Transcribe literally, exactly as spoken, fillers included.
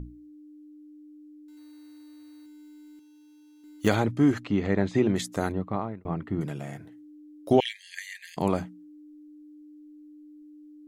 Ja hän pyyhkii heidän silmistään joka ainoan kyyneleen. Kuolema ei enää ole.